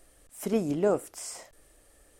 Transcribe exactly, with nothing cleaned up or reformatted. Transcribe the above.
frilufts